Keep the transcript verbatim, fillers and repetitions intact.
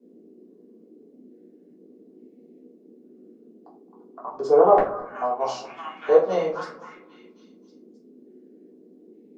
بصراحة ما بص يا ابني.